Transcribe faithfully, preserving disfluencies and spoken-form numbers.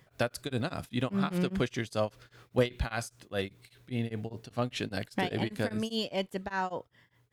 that's good enough. You don't mm-hmm. have to push yourself way past like being able to function next right. day. Because and for me, it's about